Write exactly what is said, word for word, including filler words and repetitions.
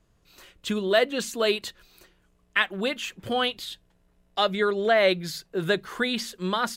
to legislate at which point of your legs the crease must